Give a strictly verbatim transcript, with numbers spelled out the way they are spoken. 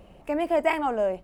แกไม่เคยแจ้งเราเลย